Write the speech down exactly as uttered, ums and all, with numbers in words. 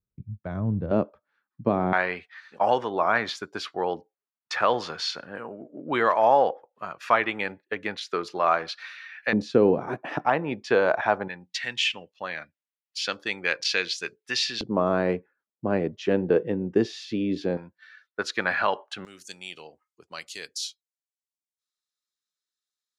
bound up by all the lies that this world tells us. We are all uh, fighting in, against those lies. And so I, I need to have an intentional plan, something that says that this is my my agenda in this season that's going to help to move the needle with my kids.